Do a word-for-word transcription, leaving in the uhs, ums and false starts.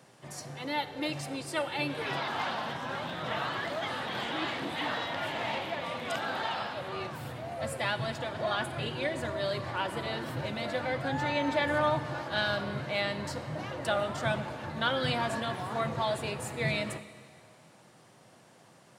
And that makes me so angry. We've established over the last eight years a really positive image of our country in general, um, and Donald Trump not only has no foreign policy experience,